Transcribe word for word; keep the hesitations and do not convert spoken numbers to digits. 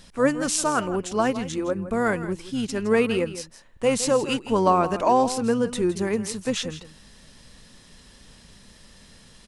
For in the sun which lighted you and burned with heat and radiance, they so equal are that all similitudes are insufficient.